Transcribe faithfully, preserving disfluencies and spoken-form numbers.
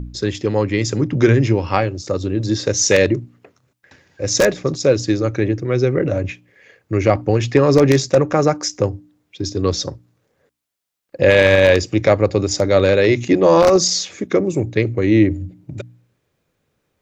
A gente tem uma audiência muito grande em Ohio, nos Estados Unidos, isso é sério. É sério, falando sério, vocês não acreditam, mas é verdade. No Japão, a gente tem umas audiências até no Cazaquistão, pra vocês terem noção. É, explicar para toda essa galera aí que nós ficamos um tempo aí